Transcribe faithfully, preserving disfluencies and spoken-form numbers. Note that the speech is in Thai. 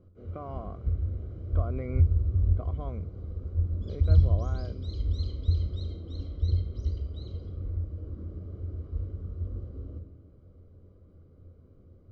ก็เกาะหนึ่งเกาะห้องแล้วก็บอกว่า